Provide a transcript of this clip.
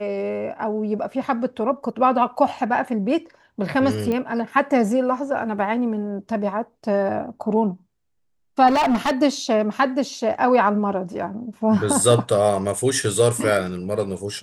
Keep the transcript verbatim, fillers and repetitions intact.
او يبقى في حبه تراب، كنت بقعد اكح بقى في البيت بالخمس امم ايام. انا حتى هذه اللحظه انا بعاني من تبعات آه، كورونا. فلا، محدش محدش قوي على المرض يعني ف بالظبط، اه ما فيهوش هزار فعلا، المرض ما فيهوش